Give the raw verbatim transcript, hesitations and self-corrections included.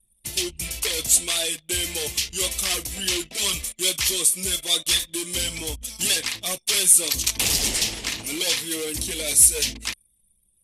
Couldn't touch my demo. Your career done, you just never get the memo. Yeah, a present. I love you and Killer said.